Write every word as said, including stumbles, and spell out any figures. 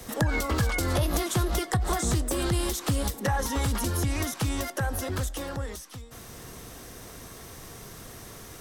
Эй, девчонки, как ваши делишки? Даже детишки в танце кошки-мышки.